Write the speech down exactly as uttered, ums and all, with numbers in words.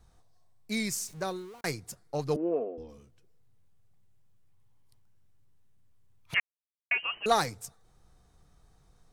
is the light of the world. Light